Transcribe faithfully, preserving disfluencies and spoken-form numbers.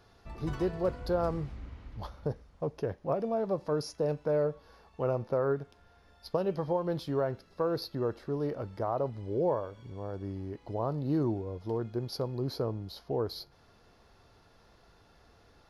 He did what, um... okay, why do I have a first stamp there when I'm third? Splendid performance, you ranked first. You are truly a god of war. You are the Guan Yu of Lord Dim Sum Lusum's force.